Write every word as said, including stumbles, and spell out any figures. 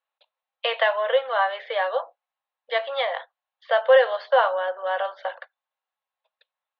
Eta gorringoa biziago? Jakina da, zapore gozoagoa du arrautzak.